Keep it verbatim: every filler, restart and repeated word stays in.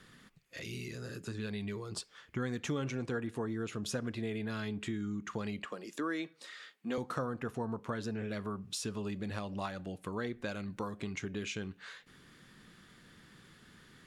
If there's any new ones. During the two hundred thirty-four years from seventeen eighty-nine to twenty twenty-three, no current or former president had ever civilly been held liable for rape. That unbroken tradition